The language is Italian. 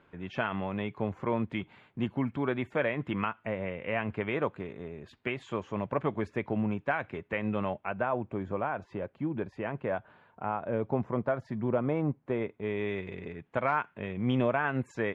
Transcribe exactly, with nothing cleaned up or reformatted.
diciamo, nei confronti di culture differenti, ma è, è anche vero che eh, spesso sono proprio queste comunità che tendono ad autoisolarsi, a chiudersi, anche a, a eh, confrontarsi duramente eh, tra eh, minoranze